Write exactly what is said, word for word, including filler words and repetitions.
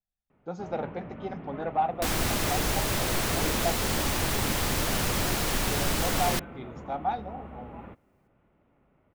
Entonces de repente quieren poner bardas en la cancha, pero no saben que está mal, ¿no? O